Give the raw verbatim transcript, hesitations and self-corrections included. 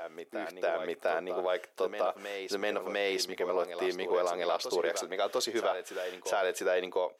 mitään, yhtään niin mitään, niin kuin vaikka tota, The Man of Maze, mikä me luettiin Miguel Angel Asturiaksi, mikä on tosi hyvä. Sääli, että sitä ei niin kuin